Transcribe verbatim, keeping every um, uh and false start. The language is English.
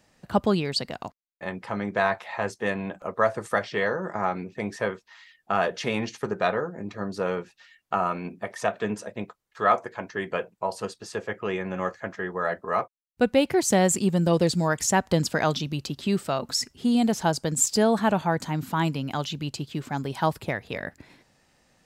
a couple years ago. And coming back has been a breath of fresh air. Um, things have uh, changed for the better in terms of um, acceptance, I think, throughout the country, but also specifically in the North Country where I grew up. But Baker says even though there's more acceptance for L G B T Q folks, he and his husband still had a hard time finding L G B T Q-friendly healthcare here.